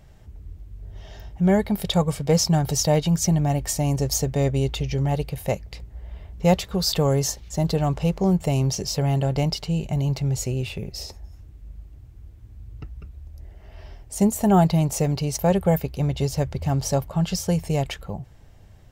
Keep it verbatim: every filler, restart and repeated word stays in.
American photographer best known for staging cinematic scenes of suburbia to dramatic effect. Theatrical stories centered on people and themes that surround identity and intimacy issues. Since the nineteen seventies, photographic images have become self-consciously theatrical.